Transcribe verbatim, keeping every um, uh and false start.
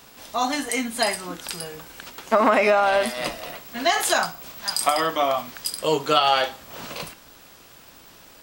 All his insides will explode. Oh my god. And then some. Power bomb. Oh god.